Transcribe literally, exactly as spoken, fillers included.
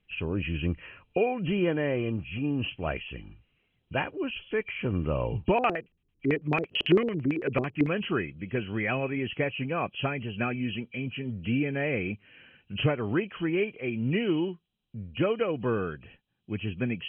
stories using old D N A and gene splicing. That was fiction, though. But it might soon be a documentary because reality is catching up. Scientists now using ancient D N A to try to recreate a new dodo bird, which has been